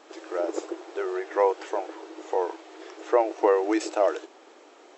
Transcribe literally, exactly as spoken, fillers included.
the grass, the regrowth from for from where we started.